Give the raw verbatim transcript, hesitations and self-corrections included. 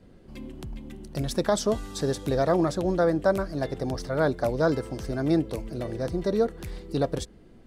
En este caso, se desplegará una segunda ventana en la que te mostrará el caudal de funcionamiento en la unidad interior y la presión